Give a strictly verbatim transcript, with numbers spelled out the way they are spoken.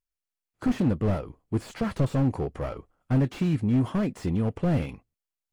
Cushion the blow with Stratos Encore Pro and achieve new heights in your playing.